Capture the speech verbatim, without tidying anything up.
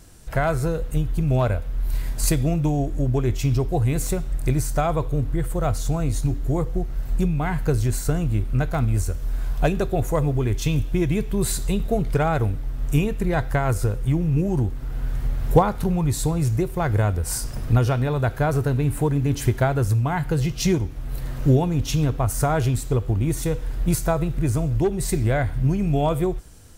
casa em que mora. Segundo o boletim de ocorrência, ele estava com perfurações no corpo e marcas de sangue na camisa. Ainda conforme o boletim, peritos encontraram entre a casa e o muro quatro munições deflagradas. Na janela da casa também foram identificadas marcas de tiro. O homem tinha passagens pela polícia e estava em prisão domiciliar no imóvel